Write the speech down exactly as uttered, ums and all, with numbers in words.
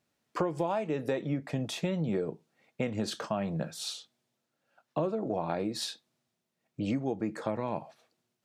provided that you continue in His kindness. Otherwise, you will be cut off.